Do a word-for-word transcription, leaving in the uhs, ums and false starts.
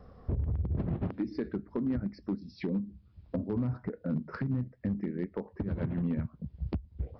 Dès cette première exposition, on remarque un très net intérêt porté à la lumière.